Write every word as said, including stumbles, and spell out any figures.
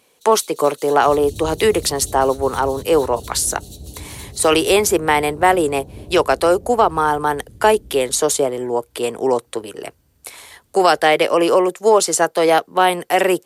Postikortilla oli tuhatyhdeksänsataaluvun alun Euroopassa. Se oli ensimmäinen väline, joka toi kuvamaailman kaikkien sosiaaliluokkien ulottuville. Kuvataide oli ollut vuosisatoja vain rikkaille.